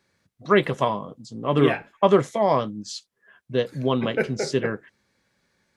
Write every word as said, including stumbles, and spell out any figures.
breakathons and other yeah. other thons that one might consider.